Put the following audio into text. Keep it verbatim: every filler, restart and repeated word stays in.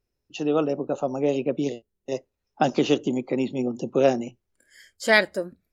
succedeva all'epoca fa magari capire anche certi meccanismi contemporanei. Certo,